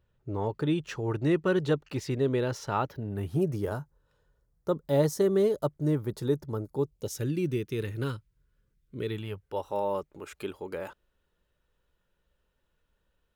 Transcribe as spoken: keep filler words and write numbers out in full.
नौकरी छोड़ने पर जब किसी ने मेरा साथ नहीं दिया तब ऐसे में अपने विचलित मन को तसल्ली देते रहना मेरे लिए बहुत मुश्किल हो गया।